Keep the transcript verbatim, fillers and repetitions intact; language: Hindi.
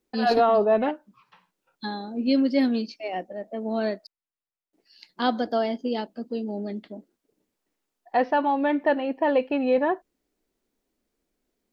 लगा हमेशा होगा मुझे ना। याद- हाँ, ये मुझे हमेशा याद रहता है, बहुत अच्छा। आप बताओ, ऐसे ही आपका कोई मोमेंट हो। ऐसा मोमेंट तो नहीं था, लेकिन ये ना